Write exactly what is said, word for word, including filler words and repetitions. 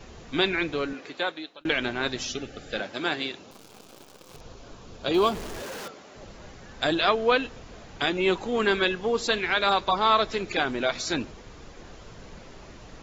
من عنده الكتاب يطلع لنا هذه الشروط الثلاثة ما هي؟ أيوة. الأول أن يكون ملبوسا على طهارة كاملة. أحسنت.